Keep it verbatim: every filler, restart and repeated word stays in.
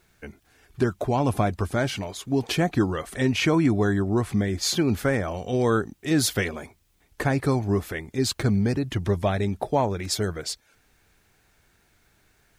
Their qualified professionals will check your roof and show you where your roof may soon fail or is failing. Kaiko Roofing is committed to providing quality service.